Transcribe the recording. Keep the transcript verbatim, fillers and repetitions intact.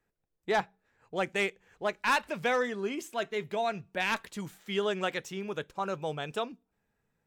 Yeah. Like, they, like, at the very least, like, they've gone back to feeling like a team with a ton of momentum.